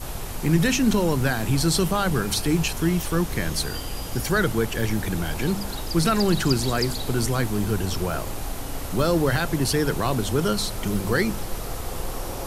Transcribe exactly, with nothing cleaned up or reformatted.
In addition to all of that, he's a survivor of stage three throat cancer, the threat of which, as you can imagine, was not only to his life, but his livelihood as well. Well, we're happy to say that Rob is with us, doing great.